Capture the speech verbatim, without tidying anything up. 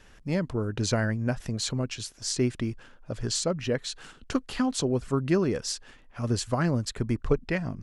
The emperor, desiring nothing so much as the safety of his subjects, took counsel with Virgilius how this violence could be put down.